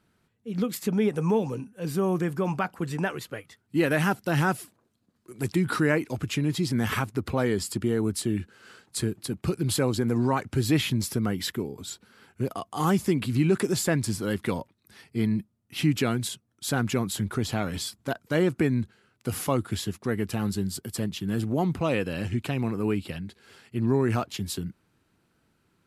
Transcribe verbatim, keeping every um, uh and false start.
It looks to me at the moment as though they've gone backwards in that respect. Yeah, they have. They have. They do create opportunities, and they have the players to be able to to to put themselves in the right positions to make scores. I think if you look at the centres that they've got in Hugh Jones, Sam Johnson, Chris Harris, that they have been the focus of Gregor Townsend's attention. There's one player there who came on at the weekend in Rory Hutchinson.